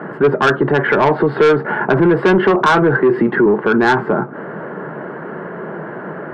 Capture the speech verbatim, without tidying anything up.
This architecture also serves as an essential advocacy tool for NASA.